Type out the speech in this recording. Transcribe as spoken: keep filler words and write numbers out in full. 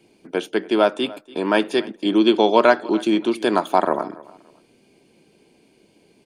Perspektibatik, emaitzek irudi gogorrak utzi dituzte Nafarroan.